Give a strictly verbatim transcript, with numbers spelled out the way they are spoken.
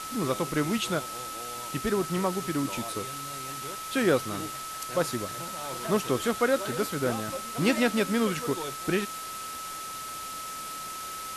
Ну, зато привычно. Теперь вот не могу переучиться. Все ясно. Спасибо. Ну что, все в порядке? До свидания. Нет, нет, нет, минуточку. При...